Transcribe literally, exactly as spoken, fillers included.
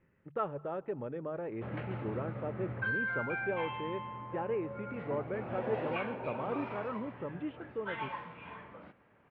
હતા કે મને મારા એસીટી જોડાણ સાથે ઘણી સમસ્યાઓ છે, ત્યારે એસીટી બ્રોડબેન્ડ સાથે જવાનું તમારું કારણ હું સમજી શકતો નથી.